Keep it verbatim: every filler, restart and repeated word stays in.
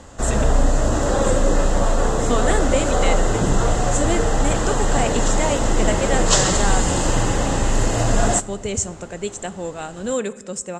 そうなんでみたいなね。それね、どこかへ行きたいってだけだったら、じゃあトランスポーテーションとかできた方があの能力としては